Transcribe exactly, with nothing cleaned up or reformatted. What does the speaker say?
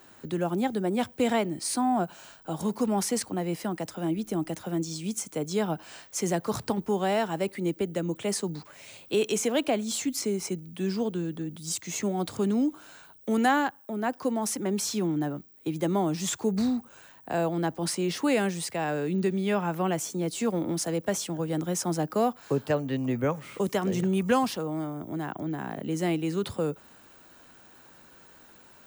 de l'ornière de manière pérenne, sans euh, recommencer ce qu'on avait fait en quatre-vingt-huit et en quatre-vingt-dix-huit, c'est-à-dire ces accords temporaires avec une épée de Damoclès au bout. Et, et c'est vrai qu'à l'issue de ces, ces deux jours de, de, de discussion entre nous, on a, on a commencé, même si on a évidemment jusqu'au bout, euh, on a pensé échouer, hein, jusqu'à une demi-heure avant la signature, on ne savait pas si on reviendrait sans accord. Au terme d'une nuit blanche. Au terme d'une nuit blanche, on, on, a, on a les uns et les autres...